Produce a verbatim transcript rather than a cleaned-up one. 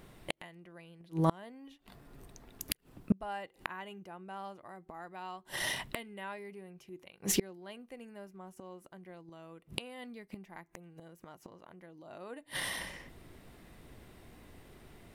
end range lunge, but adding dumbbells or a barbell, and now you're doing two things. You're lengthening those muscles under load, and you're contracting those muscles under load.